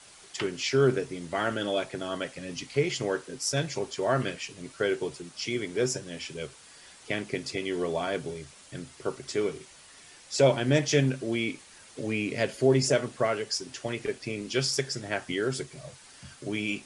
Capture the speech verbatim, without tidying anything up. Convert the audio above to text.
to ensure that the environmental, economic, and education work that's central to our mission and critical to achieving this initiative can continue reliably in perpetuity. So I mentioned we we had forty-seven projects in twenty fifteen, just six and a half years ago. We